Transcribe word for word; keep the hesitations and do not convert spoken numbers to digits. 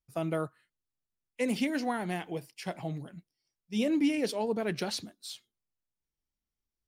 Thunder. And here's where I'm at with Chet Holmgren. The N B A is all about adjustments.